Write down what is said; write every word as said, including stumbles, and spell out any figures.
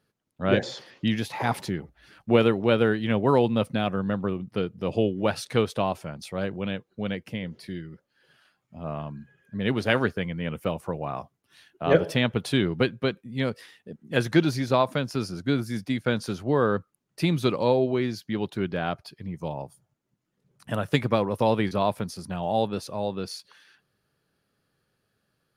right? Yes. You just have to. Whether whether you know, we're old enough now to remember the the whole West Coast offense, right? When it when it came to, um, I mean, it was everything in the N F L for a while. Uh, yep. The Tampa too, but but you know, as good as these offenses, as good as these defenses were, teams would always be able to adapt and evolve. And I think about with all these offenses now, all this, all this